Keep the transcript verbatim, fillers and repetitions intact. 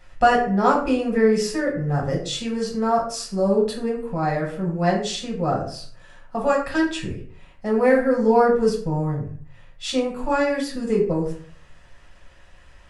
But not being very certain of it, she was not slow to inquire from whence she was, of what country, and where her lord was born. She inquires who they both